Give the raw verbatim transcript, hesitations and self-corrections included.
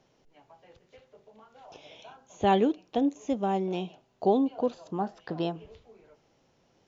салют танцевальный конкурс в москве